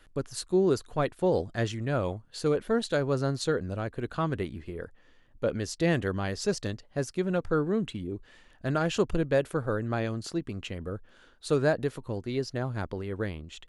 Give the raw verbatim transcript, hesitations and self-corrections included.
but the school is quite full, as you know, so at first I was uncertain that I could accommodate you here. But Miss Dander, my assistant, has given up her room to you, and I shall put a bed for her in my own sleeping chamber, so that difficulty is now happily arranged.